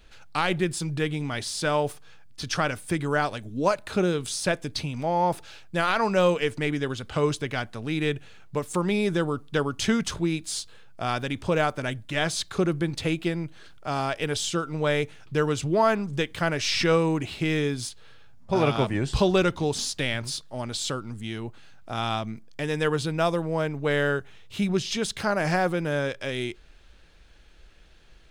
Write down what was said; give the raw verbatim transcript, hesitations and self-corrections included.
I did some digging myself to try to figure out like what could have set the team off. Now, I don't know if maybe there was a post that got deleted, but for me, there were there were two tweets uh, that he put out that I guess could have been taken uh, in a certain way. There was one that kind of showed his political uh, views, political stance on a certain view. Um, and then there was another one where he was just kind of having a, a